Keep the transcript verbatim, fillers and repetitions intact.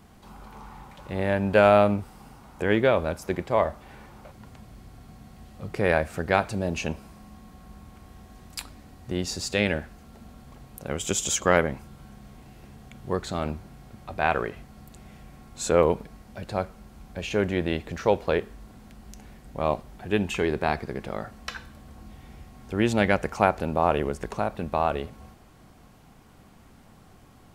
And um, there you go, that's the guitar. Okay, I forgot to mention the sustainer that I was just describing works on a battery. So I talked, I showed you the control plate. Well, I didn't show you the back of the guitar. The reason I got the Clapton body was the Clapton body